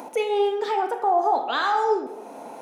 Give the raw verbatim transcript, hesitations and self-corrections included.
จริงใครเขาจะโกหกเล่า